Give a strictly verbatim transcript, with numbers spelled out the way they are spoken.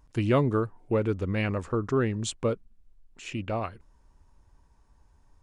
The younger wedded the man of her dreams, but she died.